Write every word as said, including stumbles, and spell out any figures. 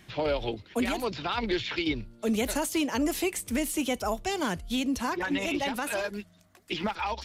Feuerung. Und Wir jetzt, haben uns warm geschrien. Und jetzt hast du ihn angefixt. Willst du jetzt auch, Bernhard? Jeden Tag ja, nee, irgendein hab, Wasser? Ähm, ich mache auch